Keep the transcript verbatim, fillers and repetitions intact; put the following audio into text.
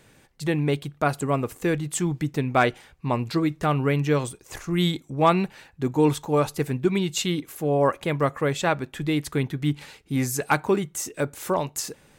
didn't make it past the round of thirty-two, beaten by Mount Druitt Town Rangers three one. The goal scorer Stefan Dominici for Canberra Croatia, but today it's going to be his acolyte up front,